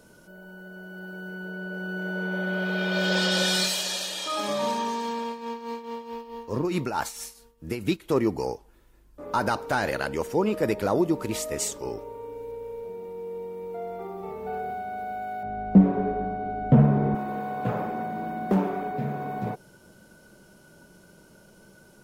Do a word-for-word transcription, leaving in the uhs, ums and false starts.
Ruy Blas, de Victor Hugo. Adaptare radiofonică de Claudiu Cristescu.